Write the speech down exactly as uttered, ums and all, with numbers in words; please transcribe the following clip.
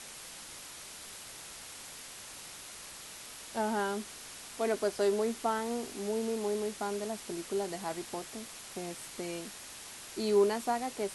Ajá. Bueno, pues soy muy fan, muy, muy, muy, muy fan de las películas de Harry Potter. Este, y una saga que